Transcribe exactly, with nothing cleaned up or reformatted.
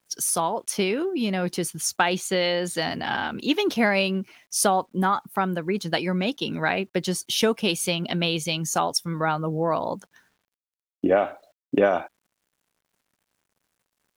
salt too, you know, just the spices and um, even carrying salt not from the region that you're making, right? But just showcasing amazing salts from around the world. Yeah, yeah.